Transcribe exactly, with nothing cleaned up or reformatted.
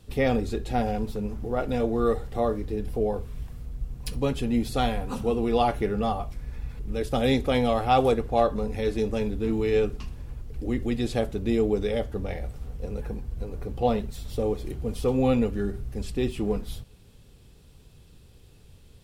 counties at times, and right now we're targeted for a bunch of new signs, whether we like it or not. There's not anything our highway department has anything to do with. We we just have to deal with the aftermath and the com- and the complaints. So if, when someone of your constituents